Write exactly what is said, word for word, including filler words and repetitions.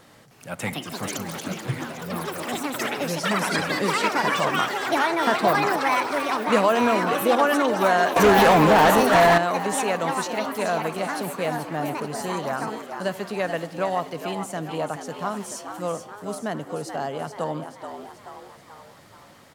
Jag tänkte jag först ordet. Herr talman. Herr talman. Vi har en vi har en orolig omvärld och vi ser de förskräckliga övergrepp som sker mot människor i Syrien. Och därför tycker jag är väldigt bra att det finns en bred acceptans för, hos människor i Sverige att de